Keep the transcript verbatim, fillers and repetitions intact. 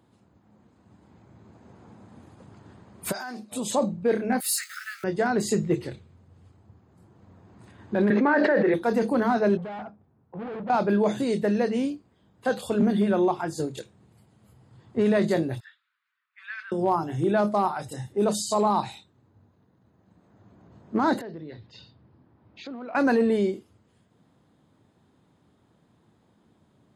فأن تصبر نفسك على مجالس الذكر، لأنك ما تدري قد يكون هذا الباب هو الباب الوحيد الذي تدخل منه إلى الله عز وجل، إلى جنته، إلى رضوانه، إلى طاعته، إلى الصلاح. ما تدري أنت شنو العمل اللي